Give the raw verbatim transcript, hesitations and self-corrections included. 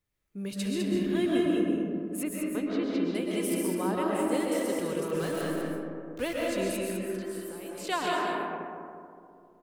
مےٚ چھنہٕ بیہانٕے ز ژٕ چھکھ نٔوس کمارن سیلز سٹورس منٛز پرٛٮ۪تھ چیزٕ خٲطرٕ سایز شاید۔